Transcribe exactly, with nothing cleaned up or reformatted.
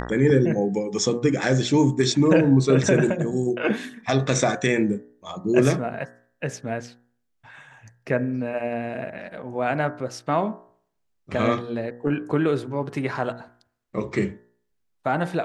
خدني للموضوع ده صدق، عايز اشوف ده شنو المسلسل اللي هو حلقة ساعتين ده، معقولة؟ اسمع اسمع اسمع. كان آه، وانا بسمعه كان ها. ال... كل كل اسبوع بتيجي حلقة. اوكي. فانا في